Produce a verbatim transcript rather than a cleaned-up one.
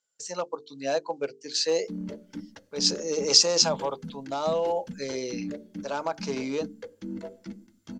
tiene la oportunidad de convertirse, pues, ese desafortunado eh, drama que viven